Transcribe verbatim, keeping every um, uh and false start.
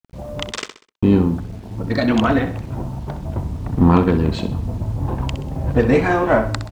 Me te cayó mal, ¿eh? Mal que sí. ¿Te deja ahora?